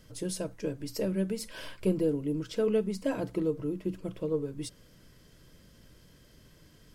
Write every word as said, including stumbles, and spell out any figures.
საბჭოების წევრების, გენდერული მრჩევლების და ადგილობრივი თვითმმართველობების